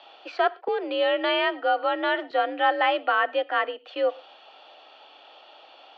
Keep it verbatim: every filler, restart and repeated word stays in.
परिषदको निर्णय गभर्नर जनरललाई बाध्यकारी थियो।